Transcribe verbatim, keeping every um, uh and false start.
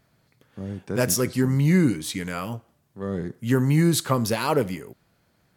Right. That's, that's like your muse, you know? Right. Your muse comes out of you.